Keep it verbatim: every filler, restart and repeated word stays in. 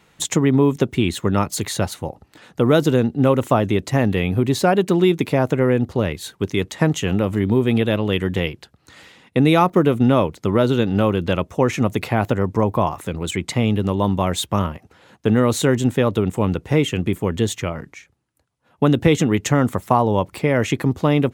to remove the piece were not successful. The resident notified the attending, who decided to leave the catheter in place with the intention of removing it at a later date. In the operative note, the resident noted that a portion of the catheter broke off and was retained in the lumbar spine. The neurosurgeon failed to inform the patient before discharge. When the patient returned for follow-up care, she complained of